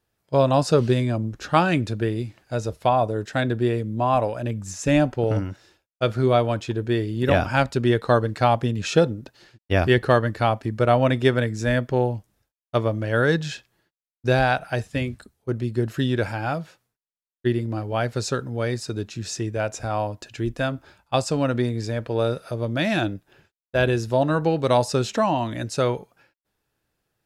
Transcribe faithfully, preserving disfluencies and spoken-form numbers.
Well, and also being, um, trying to be, as a father, trying to be a model, an example mm. of who I want you to be. You don't yeah. have to be a carbon copy, and you shouldn't yeah. be a carbon copy, but I want to give an example of a marriage that I think would be good for you to have, treating my wife a certain way so that you see that's how to treat them. I also want to be an example of, of a man that is vulnerable, but also strong. And so